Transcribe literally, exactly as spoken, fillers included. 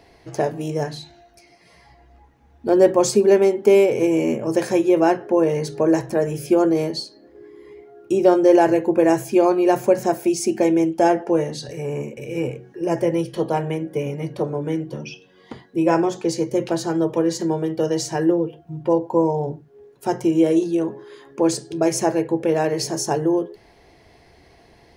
nuestras vidas, donde posiblemente eh, os dejéis llevar pues, por las tradiciones y donde la recuperación y la fuerza física y mental pues eh, eh, la tenéis totalmente en estos momentos. Digamos que si estáis pasando por ese momento de salud un poco fastidiadillo, pues vais a recuperar esa salud